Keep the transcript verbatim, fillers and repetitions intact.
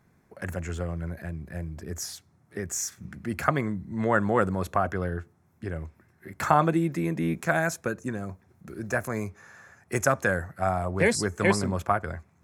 Adventure Zone, and, and, and it's it's becoming more and more the most popular, you know, comedy D and D cast, but, you know, definitely it's up there uh, with, with among some, the most popular.